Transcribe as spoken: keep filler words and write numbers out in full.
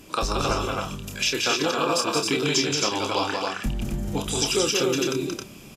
Kazanlar, eşekler arasında dünya yaşanan var. otuz iki ölçümlerin